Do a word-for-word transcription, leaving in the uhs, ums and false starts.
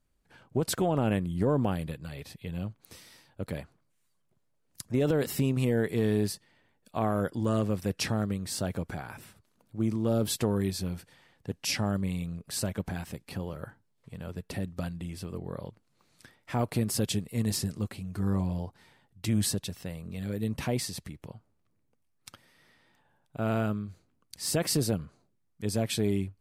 What's going on in your mind at night, you know? Okay. The other theme here is our love of the charming psychopath. We love stories of the charming psychopathic killer, you know, the Ted Bundys of the world. How can such an innocent-looking girl do such a thing? You know, it entices people. Um, sexism is actually